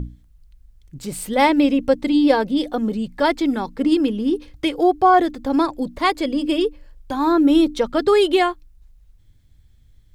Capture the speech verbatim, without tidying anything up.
जिसलै मेरी भतरीआ गी अमरीका च नौकरी मिली ते ओह् भारत थमां उत्थै चली गेई तां में चकत होई गेआ।